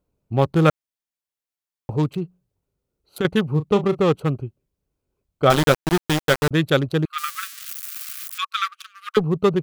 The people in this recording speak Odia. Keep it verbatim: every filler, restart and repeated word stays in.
ମତେ ଲାଗୁଚି ସେଠି ଭୂତପ୍ରେତ ଅଛନ୍ତି । କାଲି ରାତିରେ ସେଇ ଜାଗା ଦେଇ ଚାଲି ଚାଲି ଗଲାବେଳେ ମତେ ଲାଗୁଚି ମୁଁ ଗୋଟେ ଭୂତ ଦେଖି ।